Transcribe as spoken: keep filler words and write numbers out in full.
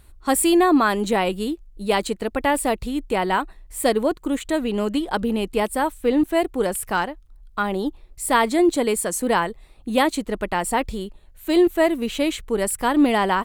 हसीना मान जाएगी या चित्रपटासाठी त्याला सर्वोत्कृष्ट विनोदी अभिनेत्याचा फिल्मफेअर पुरस्कार आणि साजन चले ससुराल या चित्रपटासाठी फिल्मफेअर विशेष पुरस्कार मिळाला.